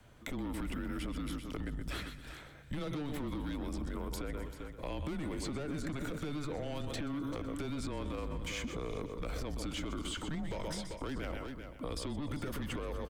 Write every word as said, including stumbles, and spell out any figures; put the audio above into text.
kill a refrigerator, so there's, I mean, you're not going for the realism, you know what I'm saying? Uh, but anyway, so that is gonna, that is on tier, uh, that is on, um, sh- uh, I almost said Shudder, Screenbox right now. Uh, so go get that free trial.